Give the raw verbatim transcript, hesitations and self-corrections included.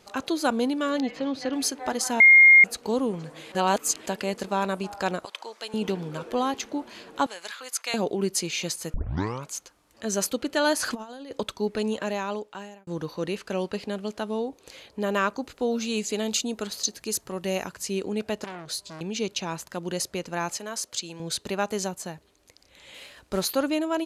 A to za minimální cenu sedm set padesát tisíc korun. Také trvá nabídka na odkoupení domu na Poláčku a ve Vrchlického ulici šest set třináct. Zastupitelé schválili odkoupení areálu Aera Vodochody v Kralupech nad Vltavou. Na nákup použijí finanční prostředky z prodeje akcií Unipetrolu s tím, že částka bude zpět vrácena z příjmů z privatizace. Prostor věnovaný